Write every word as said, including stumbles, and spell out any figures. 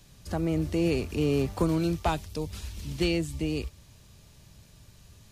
Justamente eh, con un impacto desde